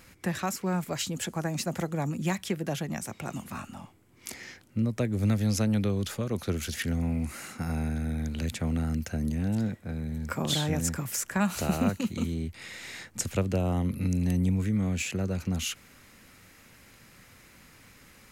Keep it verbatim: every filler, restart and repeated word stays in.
Te hasła właśnie przekładają się na program. Jakie wydarzenia zaplanowano? No tak, w nawiązaniu do utworu, który przed chwilą e, leciał na antenie. E, Kora czy, Jackowska. Tak, i co prawda nie mówimy o śladach na